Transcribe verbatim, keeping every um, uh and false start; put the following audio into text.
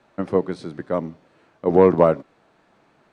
Focus has become a worldwide